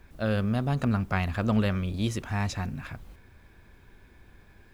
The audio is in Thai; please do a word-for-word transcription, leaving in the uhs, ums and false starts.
เออแม่บ้านกำลังไปนะครับโรงแรมมียี่สิบห้าชั้นนะครับ